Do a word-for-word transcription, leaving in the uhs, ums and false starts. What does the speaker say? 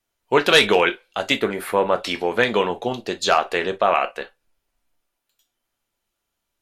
Oltre ai gol, a titolo informativo vengono conteggiate le parate.